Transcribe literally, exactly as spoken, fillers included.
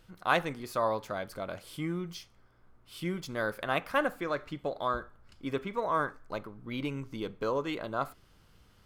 I think Yssaril Tribe's got a huge, huge nerf, and I kind of feel like people aren't, either people aren't, like, reading the ability enough.